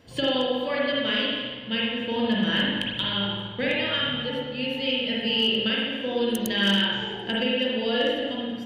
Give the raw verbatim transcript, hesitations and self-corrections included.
So for the mic, microphone naman, um, right now I'm just using the microphone na available